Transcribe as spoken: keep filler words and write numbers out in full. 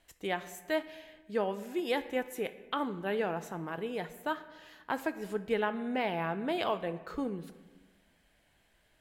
häftigaste jag vet är att se andra göra samma resa. Att faktiskt få dela med mig av den kunskap